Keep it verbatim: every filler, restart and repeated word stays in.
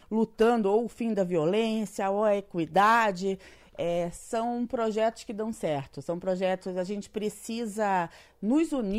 lutando ou o fim da violência, ou a equidade. É, são projetos que dão certo, são projetos, a gente precisa nos unir.